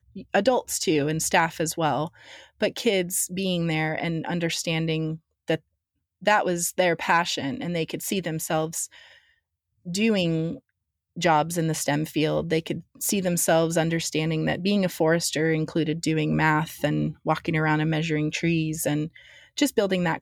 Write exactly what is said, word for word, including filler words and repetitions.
adults too, and staff as well, but kids being there and understanding that that was their passion and they could see themselves doing jobs in the STEM field. They could see themselves understanding that being a forester included doing math and walking around and measuring trees and just building that